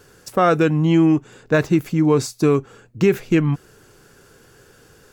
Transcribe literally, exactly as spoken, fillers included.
His father knew that if he was to give him